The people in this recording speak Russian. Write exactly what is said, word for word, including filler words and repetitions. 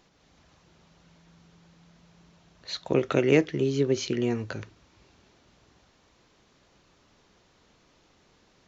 сколько лет лизе василенко